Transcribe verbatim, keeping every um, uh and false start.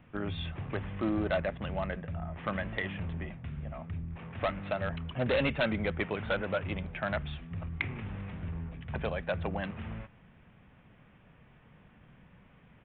With food, I definitely wanted uh, fermentation to be, you know, front and center. And anytime you can get people excited about eating turnips, I feel like that's a win.